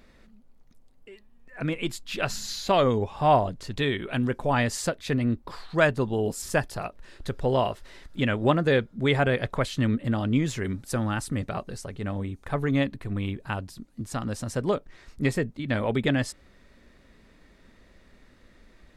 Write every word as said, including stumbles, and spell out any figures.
I mean, it's just so hard to do and requires such an incredible setup to pull off. You know, one of the, we had a, a question in, in our newsroom. Someone asked me about this, like, you know, are we covering it? Can we add insight on this? And I said, look, they said, you know, are we going to